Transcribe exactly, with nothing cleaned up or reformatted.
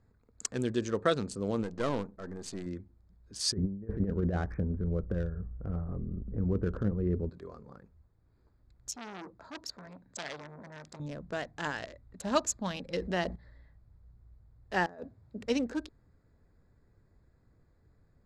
and their digital presence. And the one that don't are going to see significant redactions in what they're um, in what they're currently able to do online. To Hope's point, sorry, I'm interrupting you, but uh, to Hope's point, it, that uh, I think cookies